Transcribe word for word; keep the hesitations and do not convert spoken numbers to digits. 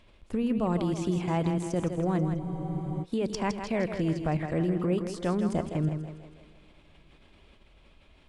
Three bodies he had instead of one. He attacked Heracles by hurling great stones at him.